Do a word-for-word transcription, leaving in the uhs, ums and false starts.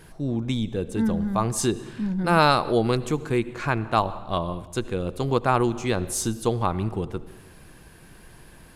互利的这种方式，嗯嗯、那我们就可以看到，呃，这个中国大陆居然吃中华民国的